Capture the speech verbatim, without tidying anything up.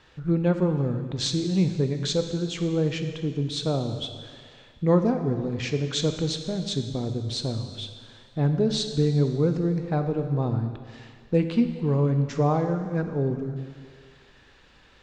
who never learn to see anything except in its relation to themselves, nor that relation except as fancied by themselves, and this being a withering habit of mind, they keep growing drier and older.